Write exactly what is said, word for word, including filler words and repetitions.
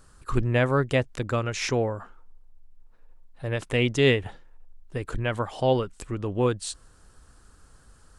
They could never get the gun ashore, and if they did, they could never haul it through the woods.